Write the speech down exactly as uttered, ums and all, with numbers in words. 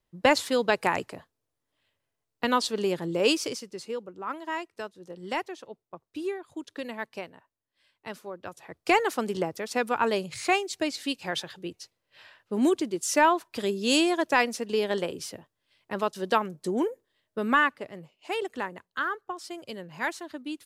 best veel bij kijken. En als we leren lezen, is het dus heel belangrijk dat we de letters op papier goed kunnen herkennen. En voor dat herkennen van die letters hebben we alleen geen specifiek hersengebied. We moeten dit zelf creëren tijdens het leren lezen. En wat we dan doen, we maken een hele kleine aanpassing in een hersengebied